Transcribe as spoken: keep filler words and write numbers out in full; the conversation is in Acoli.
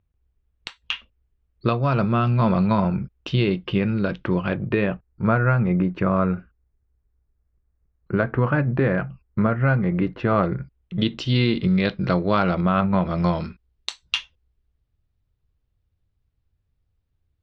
Lawala ma angom angom tye i kin latuke adek ma rangigi col. Latuke adek ma rangigi col gitye i nget lawala ma angom angom.